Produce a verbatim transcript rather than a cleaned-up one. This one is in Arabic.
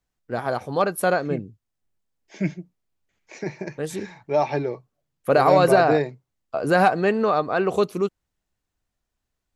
راح الحمار اتسرق منه. ماشي. لا حلو. فراح هو تمام زهق بعدين زهق منه، قام قال له خد فلوس